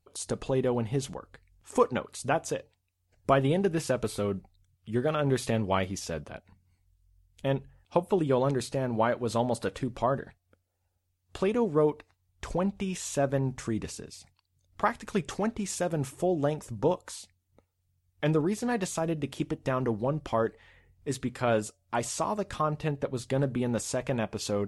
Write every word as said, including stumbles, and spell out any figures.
to Plato and his work. Footnotes, that's it. By the end of this episode, you're going to understand why he said that. And hopefully you'll understand why it was almost a two-parter. Plato wrote twenty-seven treatises, practically twenty-seven full-length books. And the reason I decided to keep it down to one part is because I saw the content that was going to be in the second episode,